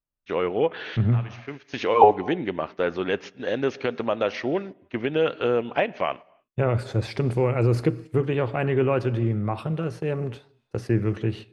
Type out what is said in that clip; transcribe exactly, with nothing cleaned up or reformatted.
Euro, habe ich Mhm. fünfzig Euro Gewinn gemacht. Also letzten Endes könnte man da schon Gewinne ähm, einfahren. Ja, das stimmt wohl. Also es gibt wirklich auch einige Leute, die machen das eben, dass sie wirklich